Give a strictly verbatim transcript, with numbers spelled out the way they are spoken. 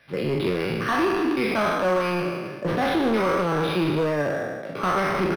How do you keep yourself going, especially when you're working on issues where progress